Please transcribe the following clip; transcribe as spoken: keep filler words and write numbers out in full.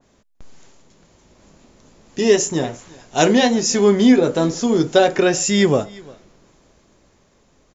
песня армяне всего мира танцуют так красиво.